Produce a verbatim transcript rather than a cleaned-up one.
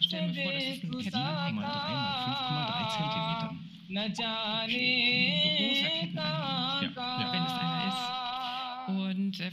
Stellen wir vor, das ist ein Kettenanhänger, drei mal fünf Komma drei Zentimeter. Okay. Ein großer Kettenanhänger. Ja. Ja. Wenn es einer ist. Und äh,